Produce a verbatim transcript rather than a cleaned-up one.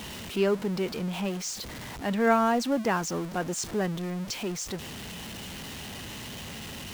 She opened it in haste, and her eyes were dazzled by the splendor and taste of